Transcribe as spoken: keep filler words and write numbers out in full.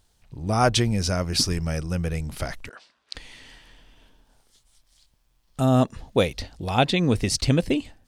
Lodging is obviously my limiting factor. Um, wait, lodging with his Timothy?